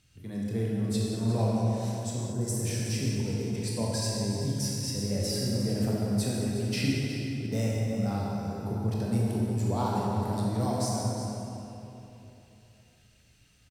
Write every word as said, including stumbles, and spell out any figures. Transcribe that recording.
perché nel trailer non si vedono loghi, sono PlayStation cinque e Xbox Series X e Series S, non viene fatta menzione del P C ed è una, un comportamento usuale nel caso di Rockstar.